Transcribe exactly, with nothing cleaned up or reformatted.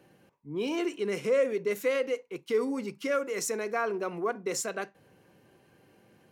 ñiiri ina heewi defeede e kewuuji keewɗi e Sénégal ngam waɗde sadak.